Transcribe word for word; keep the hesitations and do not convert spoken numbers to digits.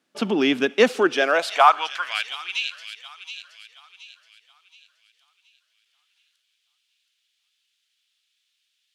to believe that if we're generous, God will provide what we need.